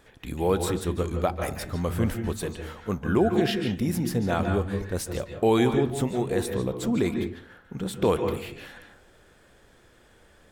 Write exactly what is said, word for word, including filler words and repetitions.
Die Wall Street sogar über eins Komma fünf Prozent. Und logisch in diesem Szenario, dass der Euro zum U S-Dollar zulegt. Und das deutlich.